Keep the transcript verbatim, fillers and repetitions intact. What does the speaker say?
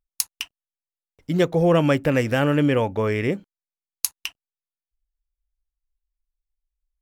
inya kũhũra maita na ithano nĩ mĩrongo ĩrĩ.